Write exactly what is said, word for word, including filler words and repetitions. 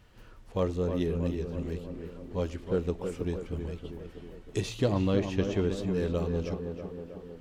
farzları yerine getirmek, vaciplerde kusur etmemek, eski anlayış çerçevesinde ele alacak